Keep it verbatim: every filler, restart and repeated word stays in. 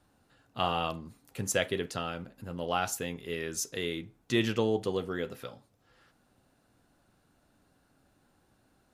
um, consecutive time. And then the last thing is a digital delivery of the film.